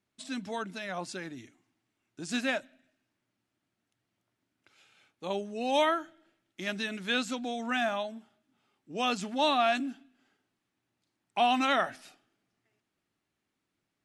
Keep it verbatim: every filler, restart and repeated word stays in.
most important thing I'll say to you, this is it. The war in the invisible realm was won on earth.